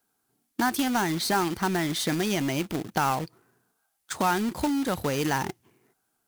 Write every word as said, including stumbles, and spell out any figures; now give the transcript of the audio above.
那天晚上他们什么也没捕到，船空着回来。